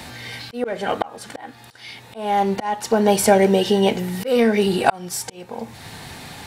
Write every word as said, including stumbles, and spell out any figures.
the original levels of them. And that's when they started making it very unstable.